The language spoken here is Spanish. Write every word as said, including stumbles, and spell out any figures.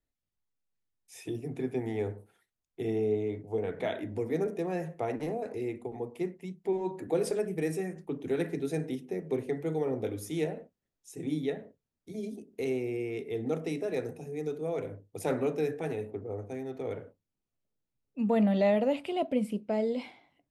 Sí, qué entretenido. Eh, bueno, acá, y volviendo al tema de España, eh, como qué tipo, ¿cuáles son las diferencias culturales que tú sentiste, por ejemplo, como en Andalucía, Sevilla y eh, el norte de Italia, donde estás viviendo tú ahora? O sea, el norte de España, disculpa, donde estás viviendo tú ahora. Bueno, la verdad es que la principal